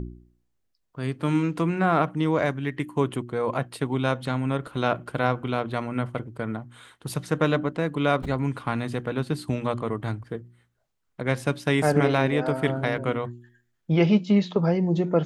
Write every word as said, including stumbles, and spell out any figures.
भाई तुम तुम ना अपनी वो एबिलिटी खो चुके हो, अच्छे गुलाब जामुन और खला खराब गुलाब जामुन में फर्क करना। तो सबसे पहले पता है, गुलाब जामुन खाने से पहले उसे सूंघा करो ढंग से। अगर सब सही अरे स्मेल आ रही है तो फिर खाया यार, करो। यही चीज तो भाई मुझे